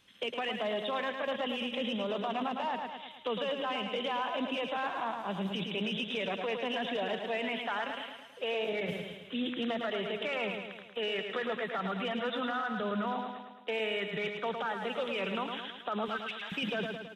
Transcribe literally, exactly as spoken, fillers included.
eh, cuarenta y ocho horas para salir y que si no los van a matar. Entonces la gente ya empieza a, a sentir que ni siquiera pues en las ciudades pueden estar. Eh, y, y me parece que eh, pues lo que estamos viendo es un abandono eh, de total del gobierno. Estamos